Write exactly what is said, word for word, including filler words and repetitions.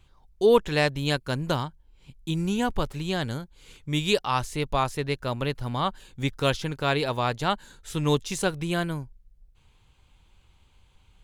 होटलै दियां कंधां इन्नियां पतलियां न, मिगी आसे-पासे दे कमरें थमां विकर्शनकारी अबाजां सनोची सकदियां न।